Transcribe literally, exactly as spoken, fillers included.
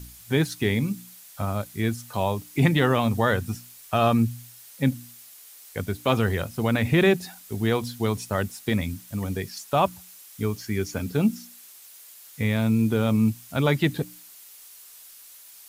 this game uh, is called In Your Own Words. Um, and got this buzzer here. So when I hit it, the wheels will start spinning. And when they stop, you'll see a sentence. And um, I'd like you to